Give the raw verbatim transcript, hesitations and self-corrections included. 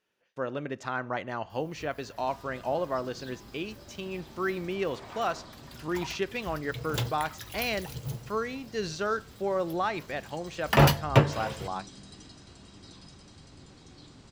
For a limited time right now, Home Chef is offering all of our listeners eighteen free meals, plus free shipping on your first box and free dessert for life at homechef dot com slash locked.